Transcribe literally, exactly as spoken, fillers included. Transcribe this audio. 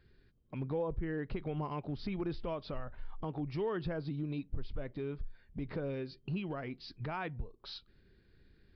I'm going to go up here, kick with my uncle, see what his thoughts are. Uncle George has a unique perspective because he writes guidebooks.